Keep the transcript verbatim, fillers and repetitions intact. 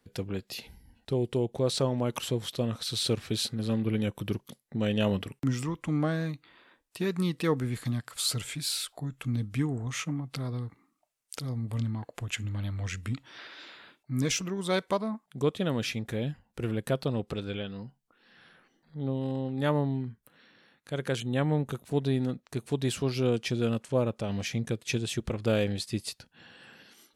таблети. То от този клас само Microsoft останаха с Surface. Не знам дали някой друг. Май няма друг. Между другото, май тия дни и те обявиха някакъв Surface, който не бил лош, ама трябва да, трябва да му върне малко повече внимание, може би. Нещо друго за iPad-а? Готина машинка е. Привлекателно определено. Но нямам как да кажа, нямам какво да, и, какво да изложа, че да натваря тази машинка, че да си оправдая инвестицията.